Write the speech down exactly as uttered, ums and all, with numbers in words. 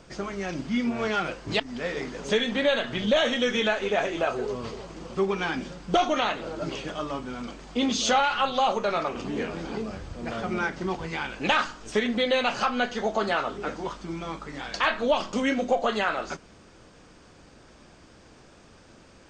sama ñaan gii mu ma ñaanal. sëriñ bi nee na billahi alladi la ilaha illa hu dogu naa ni dogu naa ni incha allahu dana nangu. incha allahu dana nangu. ndax xam naa ki ma ko ñaanal. ndax sëriñ bi nee na xam na ki ko ko ñaanal. ak waxtu wi ma ko ñaanal. ak waxtu wi mu ko ko ñaanal.